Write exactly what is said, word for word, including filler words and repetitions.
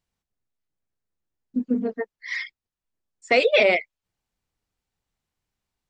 सही है।